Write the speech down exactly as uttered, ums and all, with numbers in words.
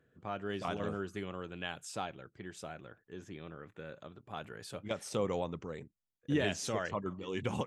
Padres Seidler. Lerner is the owner of the Nats. Seidler, Peter Seidler is the owner of the of the Padres. So you got Soto on the brain. Yeah, sorry, six hundred million dollars